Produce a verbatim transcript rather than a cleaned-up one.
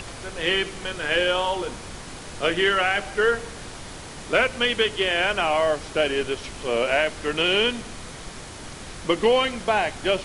and heaven and hell and a hereafter. Let me begin our study this uh, afternoon by going back just